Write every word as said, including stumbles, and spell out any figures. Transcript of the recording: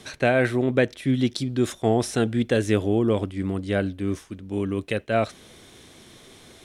Carthage ont battu l'équipe de France un but à zéro lors du mondial de football au Qatar.